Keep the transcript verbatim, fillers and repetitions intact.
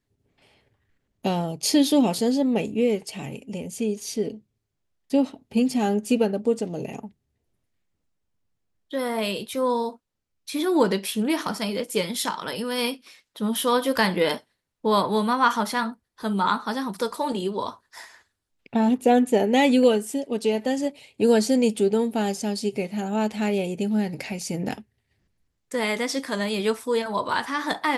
呃，次数好像是每月才联系一次，就平常基本都不怎么聊。对，就其实我的频率好像也在减少了，因为怎么说，就感觉我我妈妈好像很忙，好像很不得空理我。啊，这样子啊。那如果是我觉得，但是如果是你主动发消息给他的话，他也一定会很开心的。对，但是可能也就敷衍我吧。她很爱